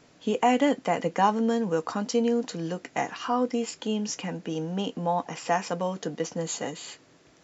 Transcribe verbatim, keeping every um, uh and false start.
He added that the government will continue to look at how these schemes can be made more accessible to businesses